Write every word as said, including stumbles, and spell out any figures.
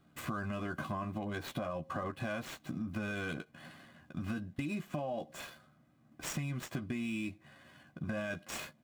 for another convoy-style protest. The the default seems to be that